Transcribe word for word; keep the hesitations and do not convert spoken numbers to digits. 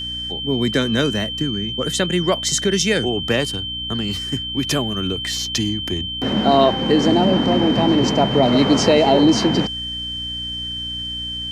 Well, we don't know that, do we? What if somebody rocks as good as you? Or better. I mean, we don't want to look stupid. Uh, there's another problem coming in Stop Running. You could say, I listened to...